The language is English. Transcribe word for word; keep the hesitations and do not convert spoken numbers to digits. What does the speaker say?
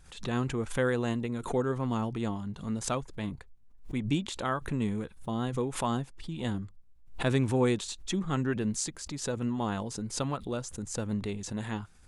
down to a ferry landing a quarter of a mile beyond, on the south bank. We beached our canoe at five oh five p m, having voyaged two hundred sixty-seven miles in somewhat less than seven days and a half.